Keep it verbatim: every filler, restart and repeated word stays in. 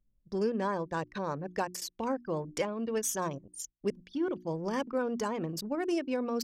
Blue Nile dot com have got sparkle down to a science with beautiful lab-grown diamonds worthy of your most